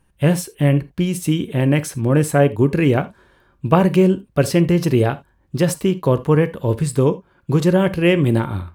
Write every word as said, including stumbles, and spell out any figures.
S and P C ᱮᱱ X ᱢᱚᱲᱮᱥᱟᱭ ᱜᱩᱴ ᱨᱮᱭᱟᱜ ᱵᱟᱨᱜᱮᱞ ᱯᱟᱨᱥᱮᱱᱴᱮᱡᱽ ᱨᱮᱭᱟᱜ ᱡᱟᱹᱥᱛᱤ ᱠᱚᱨᱯᱳᱨᱮᱴ ᱚᱯᱷᱤᱥ ᱫᱚ ᱜᱩᱡᱨᱟᱴ ᱨᱮ ᱢᱮᱱᱟᱜᱼᱟ ᱾